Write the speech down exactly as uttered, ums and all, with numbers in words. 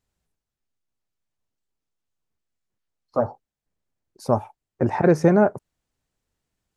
صح. صح. الحارس هنا